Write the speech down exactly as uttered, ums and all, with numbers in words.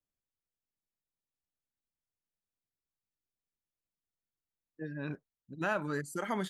آه، لا الصراحة مش